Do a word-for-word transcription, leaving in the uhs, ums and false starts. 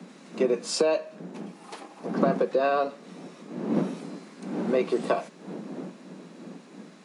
get it set, clamp it down, make your cut.